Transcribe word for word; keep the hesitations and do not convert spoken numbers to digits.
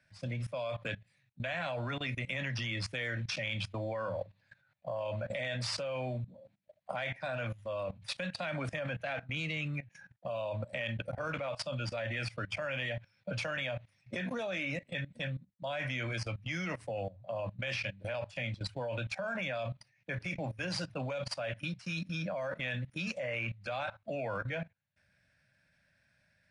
And he thought that now really the energy is there to change the world. Um, and so I kind of uh, spent time with him at that meeting um, and heard about some of his ideas for Eternia. Eternia. It really, in, in my view, is a beautiful uh, mission to help change this world. Eternia, if people visit the website, E T E R N E A dot org,